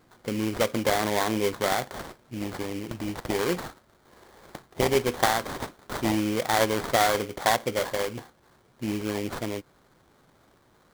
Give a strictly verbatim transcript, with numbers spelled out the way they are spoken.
that moves up and down along those racks using these gears. Head is attached to either side of the top of the head using some of